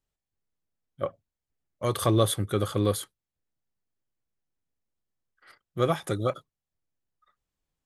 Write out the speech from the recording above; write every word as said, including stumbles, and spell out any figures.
اه آه، تخلصهم كده خلصهم. براحتك بقى.